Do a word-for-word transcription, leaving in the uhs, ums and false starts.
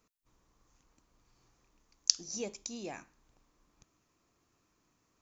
едкий я